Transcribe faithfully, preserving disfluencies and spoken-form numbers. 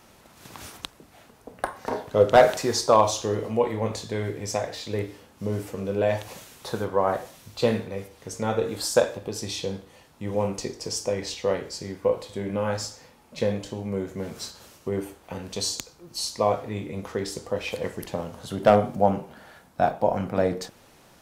Go back to your star screw, and what you want to do is actually move from the left to the right gently, because now that you've set the position, you want it to stay straight. So you've got to do nice, gentle movements with, and just slightly increase the pressure every time, because we don't want that bottom blade